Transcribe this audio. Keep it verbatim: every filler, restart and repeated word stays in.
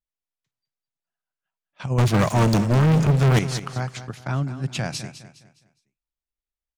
However, on the morning of the race, cracks were found in the chassis.